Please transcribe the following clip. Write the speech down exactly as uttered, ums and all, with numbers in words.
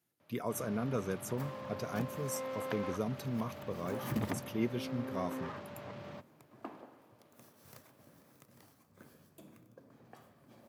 Die Auseinandersetzung hatte Einfluss auf den gesamten Machtbereich des klevischen Grafen.